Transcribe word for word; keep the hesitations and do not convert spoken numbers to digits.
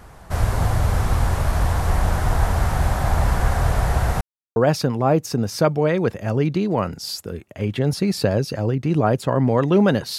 Fluorescent lights in the subway with L E D ones. The agency says L E D lights are more luminous.